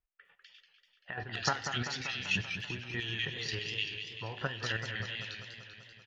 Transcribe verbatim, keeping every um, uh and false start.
As an approximation, we use a multivariate